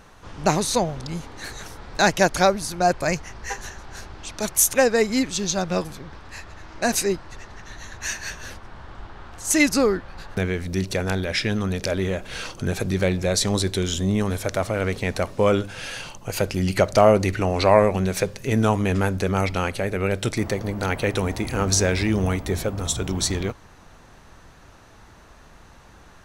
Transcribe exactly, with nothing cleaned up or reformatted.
dans son lit à quatre heures du matin. Je suis partie travailler et j'ai jamais revu ma fille. C'est dur. On avait vidé le canal de la Chine, on est allé, on a fait des validations aux États-Unis, on a fait affaire avec Interpol, on a fait l'hélicoptère, des plongeurs, on a fait énormément de démarches d'enquête. À peu près toutes les techniques d'enquête ont été envisagées ou ont été faites dans ce dossier-là.